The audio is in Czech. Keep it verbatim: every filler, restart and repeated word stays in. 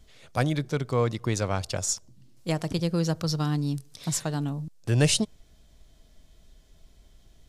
Paní doktorko, děkuji za váš čas. Já taky děkuji za pozvání. Nashledanou. Dnešní